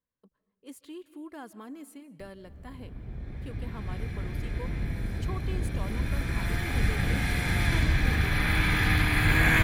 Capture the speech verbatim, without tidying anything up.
street food آزمانے سے ڈر لگتا ہے کیونکہ ہمارے پڑوسی کو چھوٹے اسٹالوں پر کھانے کی وجہ سے